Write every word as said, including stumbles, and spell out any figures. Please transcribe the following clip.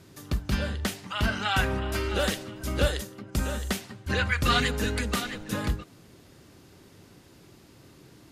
Everybody, everybody.